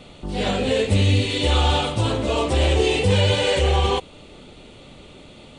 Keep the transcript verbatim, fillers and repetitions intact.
Qué alegría cuando me dijeron